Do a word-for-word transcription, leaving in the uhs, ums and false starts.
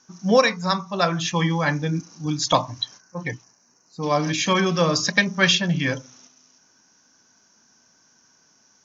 more example I will show you and then we'll stop it. Okay, so I will show you the second question here.